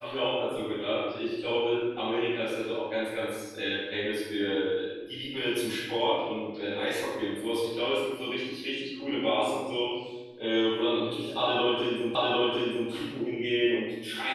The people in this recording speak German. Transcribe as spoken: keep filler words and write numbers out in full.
Habe mir auch gerade so gedacht. Ich glaube, Amerika ist ja so auch ganz, ganz äh, famous für äh, die Liebe zum Sport und äh, Eishockey und sowas. Und ich glaube, es gibt so richtig, richtig coole Bars und so, äh, wo dann wirklich alle Leute in so ein Trikot hingehen und schreien